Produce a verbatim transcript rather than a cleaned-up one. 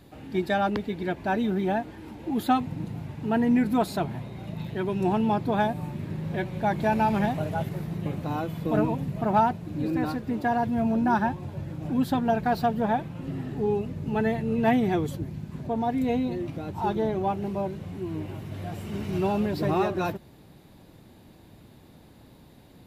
तीन चार आदमी की गिरफ्तारी हुई है, वो सब माने निर्दोष सब है। एगो मोहन महतो है, एक का क्या नाम है प्रभात, इस तरह से तीन चार आदमी मुन्ना है, वो सब लड़का सब जो है वो माने नहीं है उसमें। तो हमारी यही आगे वार्ड नंबर नौ में से